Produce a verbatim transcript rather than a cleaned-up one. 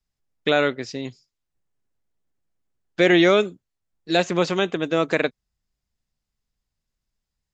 Claro que sí. Pero yo, lastimosamente, me tengo que